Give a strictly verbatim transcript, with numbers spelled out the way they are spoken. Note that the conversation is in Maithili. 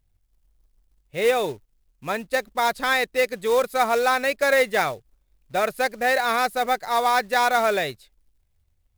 हे यौ, मञ्चक पाछाँ एतेक जोरसँ हल्ला नहि करै जाउ। दर्शक धरि अहाँ सभक आवाज जा रहल अछि।